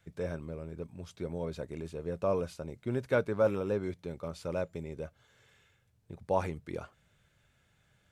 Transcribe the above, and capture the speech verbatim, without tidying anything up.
Itsehän meillä on niitä mustia muovisäkillisiä vielä tallessa, niin kyllä niitä käytiin välillä levyyhtiön kanssa läpi niitä niin kuin pahimpia.